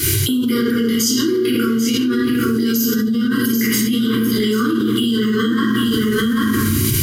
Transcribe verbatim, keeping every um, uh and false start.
Interpretación que confirma que cumplió su nombre de Castilla, León y Granada y Granada.